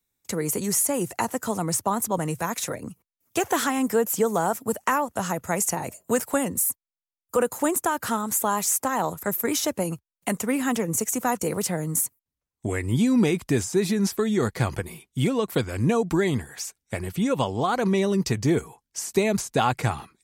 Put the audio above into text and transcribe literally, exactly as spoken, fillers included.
That use safe, ethical, and responsible manufacturing. Get the high-end goods you'll love without the high price tag with Quince. Go to quince.com slash style for free shipping and three sixty-five day returns. When you make decisions for your company, you look for the no-brainers. And if you have a lot of mailing to do, Stamps dot com